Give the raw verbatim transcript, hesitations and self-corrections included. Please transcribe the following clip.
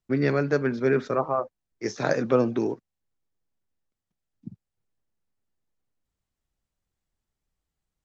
مين يامال ده بالنسبه لي بصراحه يستحق البالون دور.